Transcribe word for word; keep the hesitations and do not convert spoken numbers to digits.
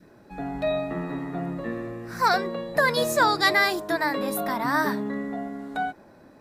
本当にしょうがない人なんですから。